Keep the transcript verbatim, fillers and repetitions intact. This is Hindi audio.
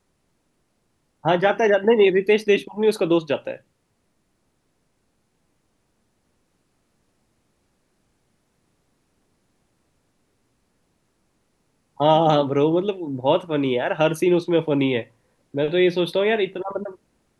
हाँ जाता है, जाता नहीं नहीं, रितेश देशमुख नहीं, उसका दोस्त जाता है। हाँ हाँ ब्रो, मतलब बहुत फनी है यार, हर सीन उसमें फनी है। मैं तो ये सोचता हूँ यार, इतना मतलब